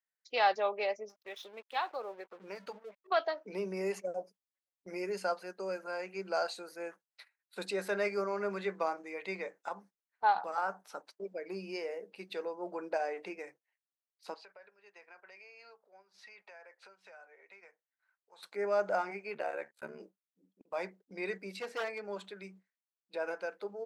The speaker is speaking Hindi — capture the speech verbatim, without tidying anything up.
कि आ जाओगे ऐसी सिचुएशन में, क्या करोगे तुम? नहीं तो पता नहीं, मेरे हिसाब मेरे हिसाब से तो ऐसा है कि लास्ट से सिचुएशन है कि उन्होंने मुझे बांध दिया, ठीक है। अब हाँ। बात सबसे पहले ये है कि चलो वो गुंडा है, ठीक है, सबसे पहले मुझे देखना पड़ेगा कि वो कौन सी डायरेक्शन से आ रहे हैं, ठीक है। उसके बाद आगे की डायरेक्शन भाई मेरे पीछे से आएंगे मोस्टली ज्यादातर, तो वो